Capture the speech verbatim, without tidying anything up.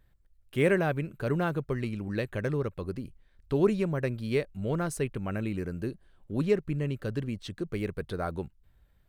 கேரளாவின் கருணாகப்பள்ளியில் உள்ள கடலோரப் பகுதி தோரியம் அடங்கிய மோனாஸைட் மணலிலிருந்து உயர் பின்னணி கதிர்வீச்சுக்கு பெயர் பெற்றதாகும்.